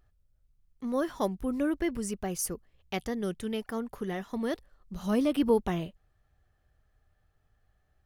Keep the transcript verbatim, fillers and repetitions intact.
মই সম্পূৰ্ণৰূপে বুজি পাইছোঁ। এটা নতুন একাউণ্ট খোলাৰ সময়ত ভয় লাগিবও পাৰে।